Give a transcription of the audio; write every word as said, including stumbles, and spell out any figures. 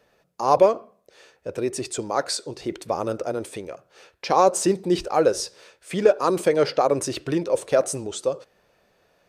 Aber er dreht sich zu Max und hebt warnend einen Finger. Charts sind nicht alles. Viele Anfänger starren sich blind auf Kerzenmuster.